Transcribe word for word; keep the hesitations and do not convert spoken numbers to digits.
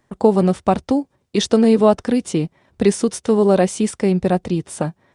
в порту и что на его открытии присутствовала российская императрица,